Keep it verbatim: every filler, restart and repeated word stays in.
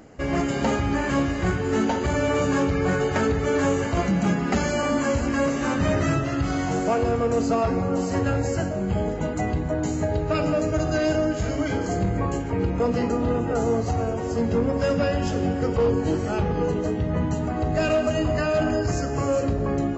Olha-me nos olhos e dança, faz-me perder o juízo. Continua a dançar, sinto o teu beijo que vou ficar. Quero brincar nesse corpo,